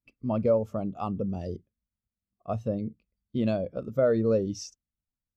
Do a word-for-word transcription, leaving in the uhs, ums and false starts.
my girlfriend and a mate. I think, you know, at the very least,